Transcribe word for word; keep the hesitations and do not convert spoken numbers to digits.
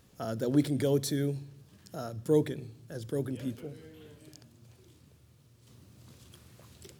uh, that we can go to uh, broken, as broken people.